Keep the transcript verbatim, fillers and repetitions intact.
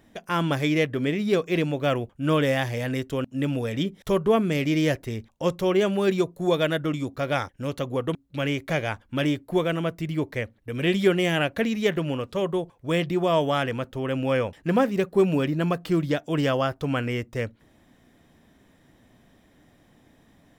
amaheire ndũmĩrĩri ĩyo ĩrĩ mũgarũ na ũrĩa yaheanĩtwo nĩ Mweri, tondũ amerire atĩ o ta ũrĩa mweri ũkuaga na ndũriũkaga, no taguo andũ marĩkaga marĩkuaga na matiriũke. Ndũmĩrĩri ĩyo nĩ yarakaririe andũ mũno tondũ wendi wao warĩ matũũre muoyo. Nĩ mathire kwĩ Mweri na makĩũria ũrĩa watũmanĩte